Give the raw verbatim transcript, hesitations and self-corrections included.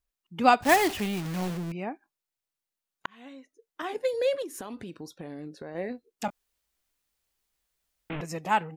Do our parents really know who we are? I I think maybe some people's parents, right? Does your dad